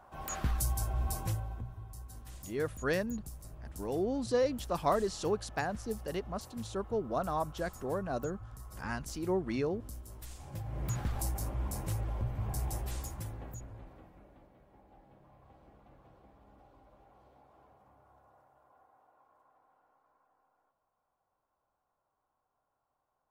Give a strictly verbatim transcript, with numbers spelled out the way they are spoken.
Dear friend, at Roll's age, the heart is so expansive that it must encircle one object or another, fancied or real.